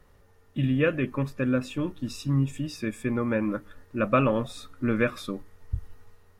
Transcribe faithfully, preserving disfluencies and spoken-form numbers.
Il y a des constellations qui signifient ces phénomènes: la Balance, le Verseau.